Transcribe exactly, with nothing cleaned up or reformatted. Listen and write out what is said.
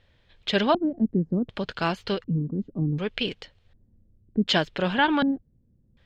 Черговий епізод подкасту English on Repeat. Під час програми